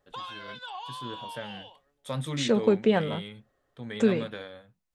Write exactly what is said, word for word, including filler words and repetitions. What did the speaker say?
就是就是好像专注力都社会变了，没都没那么对。的